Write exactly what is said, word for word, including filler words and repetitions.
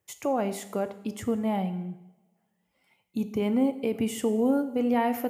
historisk godt i turneringen. I denne episode vil jeg